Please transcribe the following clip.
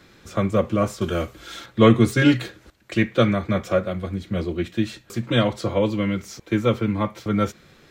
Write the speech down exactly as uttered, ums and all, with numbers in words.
Hansaplast oder Leukosilk klebt dann nach einer Zeit einfach nicht mehr so richtig. Das sieht man ja auch zu Hause, wenn man jetzt Tesafilm hat, wenn das